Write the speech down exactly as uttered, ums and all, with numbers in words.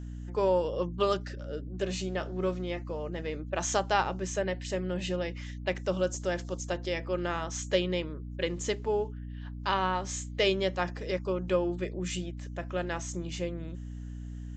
jako vlk drží na úrovni jako, nevím, prasata, aby se nepřemnožili, tak tohle je v podstatě jako na stejném principu a stejně tak jako jdou využít takhle na snížení